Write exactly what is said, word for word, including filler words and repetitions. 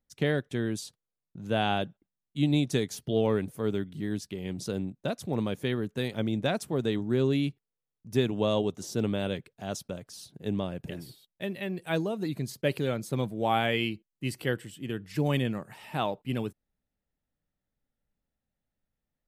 characters that you need to explore in further Gears games. And that's one of my favorite things. I mean, that's where they really did well with the cinematic aspects, in my opinion. Yes. And and I love that you can speculate on some of why these characters either join in or help. You know, with